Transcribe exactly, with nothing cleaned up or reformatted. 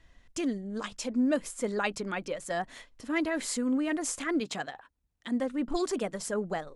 Delighted, most delighted, my dear sir, to find how soon we understand each other, and that we pull together so well.